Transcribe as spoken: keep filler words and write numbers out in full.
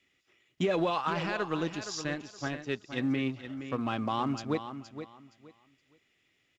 Yeah, well, yeah, I had well, a religious, had a religious sense planted in me, in me from my mom's wit.